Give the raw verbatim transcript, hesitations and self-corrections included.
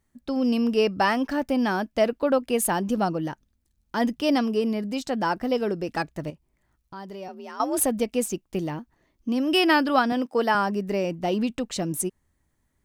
ಇವತ್ತು ನಿಮ್ಗೆ ಬ್ಯಾಂಕ್ ಖಾತೆನ ತೆರ್ಕೊಡೋಕೆ ಸಾಧ್ಯವಾಗೋಲ್ಲ, ಅದ್ಕೆ ನಮ್ಗೆ ನಿರ್ದಿಷ್ಟ ದಾಖಲೆಗಳು ಬೇಕಾಗ್ತವೆ, ಆದ್ರೆ ಅವ್ಯಾವೂ ಸದ್ಯಕ್ಕೆ ಸಿಗ್ತಿಲ್ಲ. ನಿಮ್ಗೇನಾದ್ರೂ ಅನನುಕೂಲ ಆಗಿದ್ರೆ ದಯ್ವಿಟ್ಟು ಕ್ಷಮ್ಸಿ.